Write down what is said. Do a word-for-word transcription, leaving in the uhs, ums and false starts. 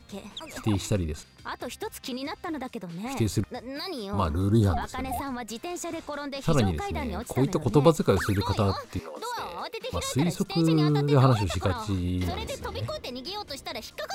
否定したりです。あと一つ気になったのだけどね。否定する。な、何よ。まあルール違反ですよね。茜さんは自転車で転んで非常階段に落ちたのよね。さらにですね、こういった言葉遣いをする方っていうのはですね、まあ推測で話をしがちなんですよね。